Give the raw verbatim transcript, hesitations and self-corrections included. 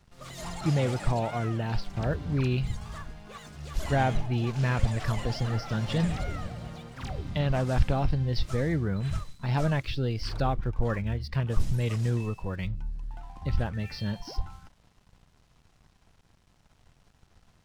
you may recall our last part, we grabbed the map and the compass in this dungeon, and I left off in this very room. I haven't actually stopped recording, I just kind of made a new recording, if that makes sense.